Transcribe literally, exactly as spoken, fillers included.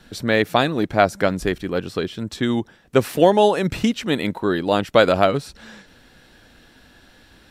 may finally pass gun safety legislation to the formal impeachment inquiry launched by the House.